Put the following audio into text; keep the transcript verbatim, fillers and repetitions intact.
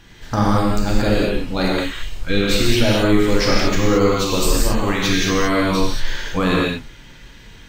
Um, I've got it, like, a huge library for truck tutorials, plus different recording tutorials with